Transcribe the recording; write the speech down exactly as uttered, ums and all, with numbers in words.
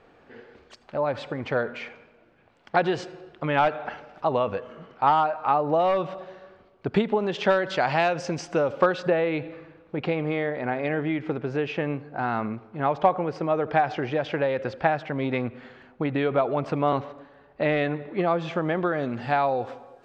at Life Spring Church. I just, I mean, I I love it. I I love the people in this church. I have since the first day we came here and I interviewed for the position. Um, you know, I was talking with some other pastors yesterday at this pastor meeting we do about once a month. And, you know, I was just remembering how